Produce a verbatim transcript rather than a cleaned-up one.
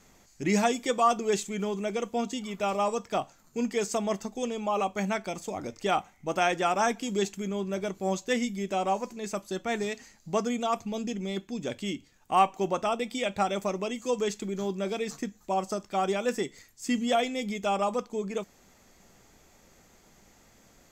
रिहाई के बाद वेस्ट विनोद नगर पहुंची गीता रावत का उनके समर्थकों ने माला पहनाकर स्वागत किया। बताया जा रहा है कि वेस्ट विनोद नगर पहुंचते ही गीता रावत ने सबसे पहले बद्रीनाथ मंदिर में पूजा की। आपको बता दें कि अठारह फरवरी को वेस्ट विनोद नगर स्थित पार्षद कार्यालय से सीबीआई ने गीता रावत को गिरफ्तार